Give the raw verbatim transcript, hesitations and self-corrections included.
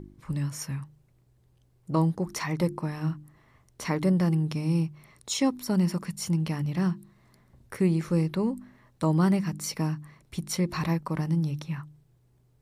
보내왔어요. 넌 꼭 잘 될 거야. 잘 된다는 게 취업선에서 그치는 게 아니라 그 이후에도 너만의 가치가 빛을 발할 거라는 얘기야.